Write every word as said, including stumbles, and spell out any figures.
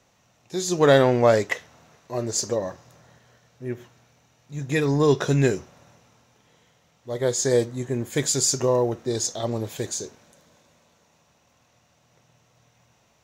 This is what I don't like on the cigar. You, you get a little canoe. Like I said, you can fix a cigar with this. I'm going to fix it.